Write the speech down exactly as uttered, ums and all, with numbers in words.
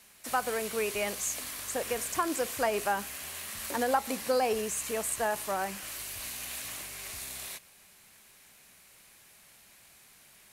of other ingredients, so it gives tons of flavour and a lovely glaze to your stir fry.